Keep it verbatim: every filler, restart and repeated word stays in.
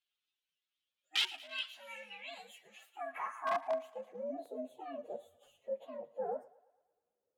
The connection there is, still got half of the rooms and scientists to account for.